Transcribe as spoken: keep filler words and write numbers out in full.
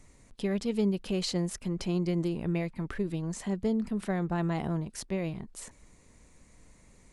Curative indications contained in the American Provings have been confirmed by my own experience.